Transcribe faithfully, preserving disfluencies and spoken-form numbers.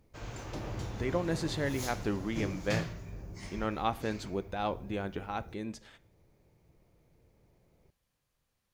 they don't necessarily have to reinvent, you know, an offense without DeAndre Hopkins.